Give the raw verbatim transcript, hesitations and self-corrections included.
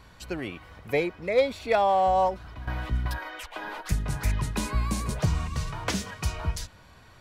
three. Vape Nation, y'all.